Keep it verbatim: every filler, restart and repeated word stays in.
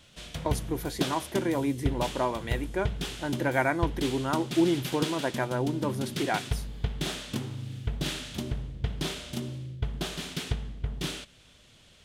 Els professionals que realitzin la prova mèdica entregaran al tribunal un informe de cada un dels aspirants.